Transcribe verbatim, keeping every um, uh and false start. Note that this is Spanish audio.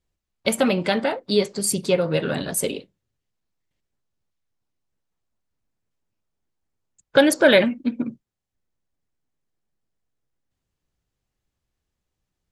Esta me encanta y esto sí quiero verlo en la serie. Con spoiler. Ujú.